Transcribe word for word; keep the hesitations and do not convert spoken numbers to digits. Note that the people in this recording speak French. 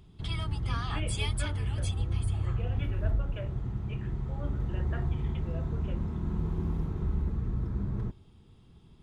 kilomètres 지하차도로 진입하세요. La galerie de l'Apocalypse expose la tapisserie de l'Apocalypse.